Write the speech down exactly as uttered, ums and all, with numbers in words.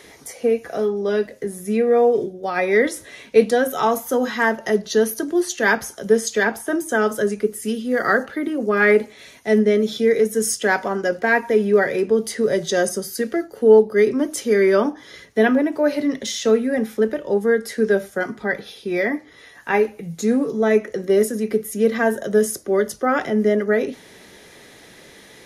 Take a look, zero wires. It does also have adjustable straps. The straps themselves, as you can see here, are pretty wide, and then here is the strap on the back that you are able to adjust. So super cool, great material. Then I'm going to go ahead and show you and flip it over to the front part here. I do like this. As you can see, it has the sports bra, and then right